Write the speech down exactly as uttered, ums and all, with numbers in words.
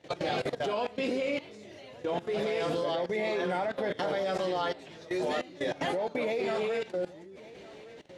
Don't be hating. Don't be hating. Don't be hating. Not a Christmas. Have I ever lied? Don't be hating.